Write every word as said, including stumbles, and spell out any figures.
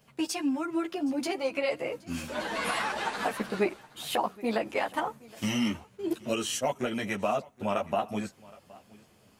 पीछे मुड़ मुड़ के मुझे देख रहे थे और फिर तुम्हें शौक भी लग गया था। और उस शौक लगने के बाद तुम्हारा बाप मुझे